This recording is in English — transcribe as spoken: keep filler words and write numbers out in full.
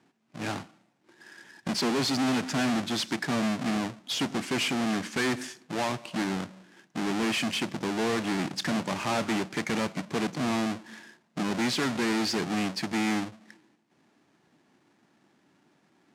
Yeah. And so this is not a time to just become, you know, superficial in your faith walk, your, your relationship with the Lord. You, it's kind of a hobby. You pick it up, you put it down. You know, these are days that we need to be